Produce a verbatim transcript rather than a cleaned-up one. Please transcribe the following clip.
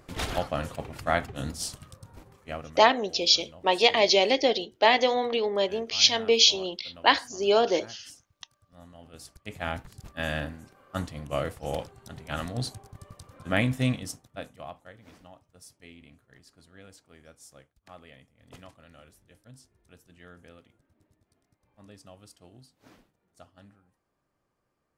آفرین کاپو فرگمنتس. دم میکشه. مگه عجله دارین؟ بعد عمری اومدین پیشم بشینین. وقت زیاده. Hunting bow for hunting animals. The main thing is that you're upgrading is not the speed increase, because realistically that's like hardly anything and you're not going to notice the difference, but it's the durability. On these novice tools, it's a hundred